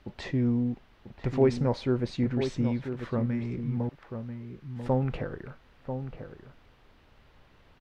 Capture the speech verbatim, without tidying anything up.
to the voicemail service you'd receive from a mo- from a phone carrier. Phone carrier.